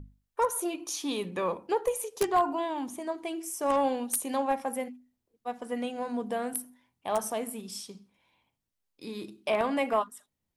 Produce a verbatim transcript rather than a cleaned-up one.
Qual sentido? Não tem sentido algum. Se não tem som, se não vai fazer, vai fazer nenhuma mudança, ela só existe. E é um negócio.